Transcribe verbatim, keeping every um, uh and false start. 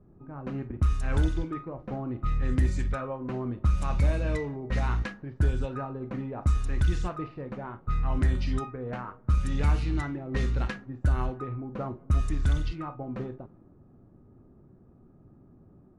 Calibre é o do microfone, M C Fel é o nome, favela é o lugar, tristezas e alegria, tem que saber chegar, aumente o B A, viagem na minha letra, vista ao bermudão, o pisante e a bombeta.